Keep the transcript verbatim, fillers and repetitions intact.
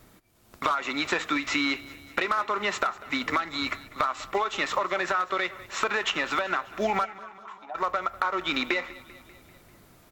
Vážení cestující, primátor města Vít Mandík vás společně s organizátory srdečně zve na půlmaraton nad Labem a rodinný běh